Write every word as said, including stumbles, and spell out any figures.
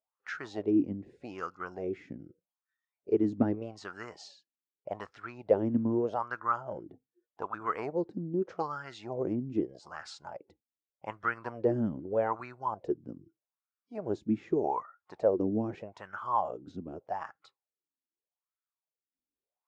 electricity in field relation. It is by means of this, and the three dynamos on the ground, that we were able to neutralize your engines last night, and bring them down where we wanted them. You must be sure to tell the Washington Hogs about that."